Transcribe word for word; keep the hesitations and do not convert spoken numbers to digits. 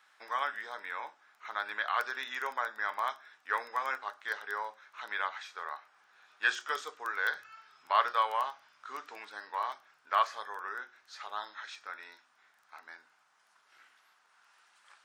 영광을 위하며 하나님의 아들이 이로 말미암아 영광을 받게 하려 함이라 하시더라. 예수께서 본래 마르다와 그 동생과 나사로를 사랑하시더니 아멘.